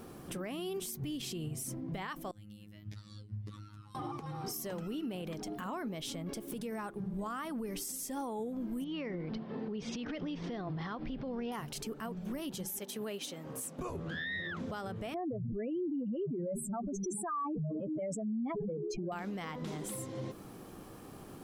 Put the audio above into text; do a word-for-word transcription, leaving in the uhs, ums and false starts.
Strange species, baffling even. So we made it our mission to figure out why we're so weird. We secretly film how people react to outrageous situations. Boom. While a band of brain behaviorists help us decide if there's a method to our madness.